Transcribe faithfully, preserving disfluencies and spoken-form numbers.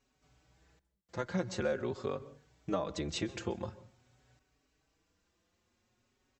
他看起来如何？脑筋清楚吗？